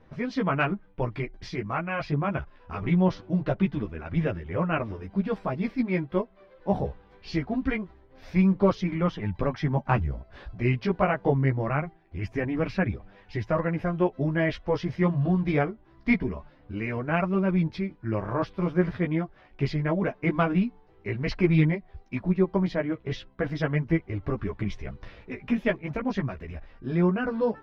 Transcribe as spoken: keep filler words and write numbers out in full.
semanal porque semana a semana abrimos un capítulo de la vida de Leonardo, de cuyo fallecimiento, ojo, se cumplen cinco siglos el próximo año. De hecho, para conmemorar este aniversario, se está organizando una exposición mundial, título Leonardo da Vinci, los rostros del genio, que se inaugura en Madrid el mes que viene y cuyo comisario es precisamente el propio Cristian. Eh, Cristian, entramos en materia. Leonardo